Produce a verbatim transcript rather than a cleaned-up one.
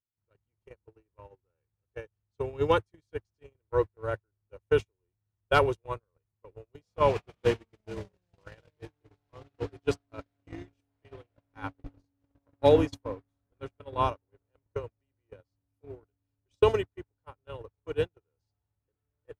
like you can't believe all day. Okay, so when we went two sixteen and broke the record officially, that was one release. But when we saw what this baby could do with Granite, it, it was unbelievable. It's just a huge feeling of happiness for all these folks. And there's been a lot of them. We have M C O, B B S, Ford. There's so many people Continental that put into this. And